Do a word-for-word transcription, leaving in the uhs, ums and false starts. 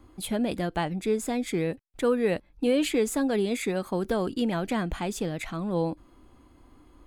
全美的 百分之三十。 周日，纽约市三个临时猴痘疫苗站排起了长龙。